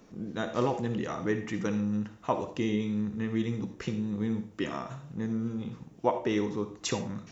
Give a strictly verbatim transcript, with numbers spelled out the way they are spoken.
like a lot of them they are very driven hardworking then willing to ping willing to pia then what pay also chiong